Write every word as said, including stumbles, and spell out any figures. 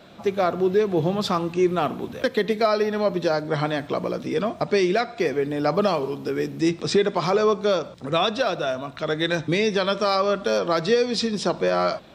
ආර්ථික අර්බුදය බොහොම සංකීර්ණ අර්බුදයක්. කෙටි කාලීනව අපි ජයග්‍රහණයක් ලබලා තියෙනවා. අපේ ඉලක්කය වෙන්නේ ලබන අවුරුද්ද වෙද්දී සියයට පහළොවක රාජ්‍ය ආදායමක් අරගෙන මේ ජනතාවට රජය විසින් සපයා